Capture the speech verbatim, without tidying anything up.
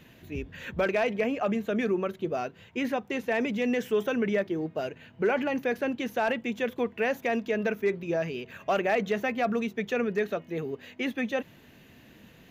But guys यहीं अब इन सभी रूमर्स के बाद इस हफ्ते सैमी जेन ने सोशल मीडिया के ऊपर ब्लड लाइन इन्फेक्शन के सारे पिक्चर्स को ट्रैश कैन के अंदर फेंक दिया है। और गाइस जैसा कि आप लोग इस पिक्चर में देख सकते हो, इस पिक्चर